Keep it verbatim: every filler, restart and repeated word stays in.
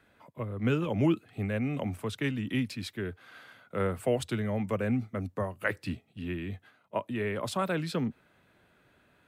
øh, med og mod hinanden om forskellige etiske øh, forestillinger om, hvordan man bør rigtig jage. Og, ja, og så er der ligesom